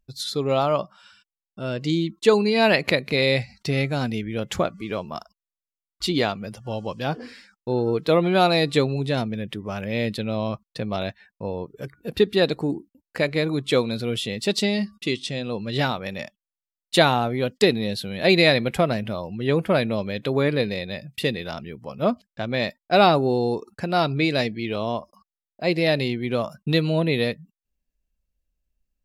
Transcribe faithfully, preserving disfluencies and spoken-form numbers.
ဆိုတော့အဲဒီကြုံနေရတဲ့အခက်အခဲတဲကနေပြီးတော့ထွက်ပြီးတော့မှကြည့်ရမယ်သဘောပေါ့ဗျာဟိုတော်တော်များများလည်းကြုံမှုကြမယ်နဲ့တူပါတယ်ကျွန်တော်ထင်ပါတယ်ဟိုအဖြစ်ပြက်တစ်ခုခက်ခဲတစ်ခုကြုံနေဆိုလို့ရှိရင်ချက်ချင်းဖြည့်ချင်းလို့မရပဲနဲ့ကြာပြီးတော့တက်နေတယ်ဆိုရင်အဲ့ဒီကနေမထွက်နိုင်တော့ဘူးမယုံထွက်နိုင်တော့မယ်တဝဲလဲလဲနဲ့ဖြစ်နေတာမျိုးပေါ့နော်ဒါပေမဲ့အဲ့ဒါကိုခဏမေ့လိုက်ပြီးတော့အဲ့ဒီကနေပြီးတော့နစ်မောနေတဲ့